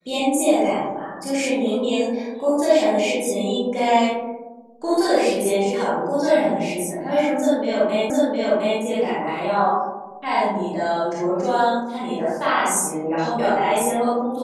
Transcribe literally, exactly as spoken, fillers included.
边界感吧，就是明明工作上的事情应该工作的时间是讨论工作上的事情，他为什么这么没有边这么没有边界感呢？还要看你的着装，看你的发型，然后表达一些和工作